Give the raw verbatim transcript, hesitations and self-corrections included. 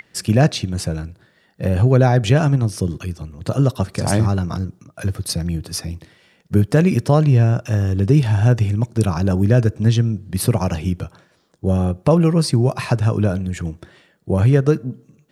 سكيلاتشي مثلا هو لاعب جاء من الظل أيضا وتألق في كأس العالم عام ألف وتسعمائة وتسعين. بالتالي إيطاليا لديها هذه المقدرة على ولادة نجم بسرعة رهيبة، وباولو روسي هو أحد هؤلاء النجوم. وهي